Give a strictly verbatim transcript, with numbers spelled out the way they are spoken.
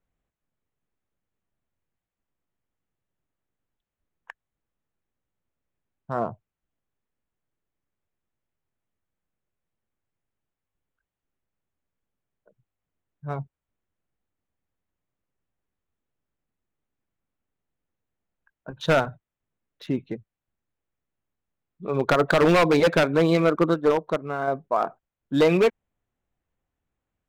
हाँ हाँ अच्छा ठीक है। मैं कर, करूंगा भैया, करना ही है मेरे को तो, जॉब करना है। लैंग्वेज